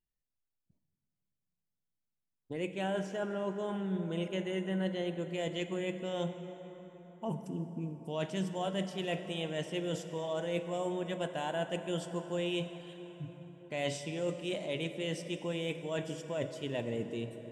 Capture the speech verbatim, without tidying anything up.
मेरे ख्याल से हम लोगों को मिलके दे देना चाहिए, क्योंकि अजय को एक वॉचेस बहुत अच्छी लगती हैं वैसे भी उसको, और एक बार वो मुझे बता रहा था कि उसको कोई कैशियो की एडिफेस की कोई एक वॉच उसको अच्छी लग रही थी।